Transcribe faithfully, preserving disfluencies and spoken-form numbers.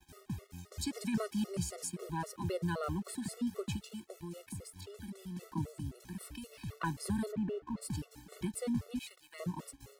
Před dvěma týdny jsem si u vás objednala luxusní kočičí obojek se stříbrnými kovovými prvky a vzorem výkosti v decentně šedivém octu.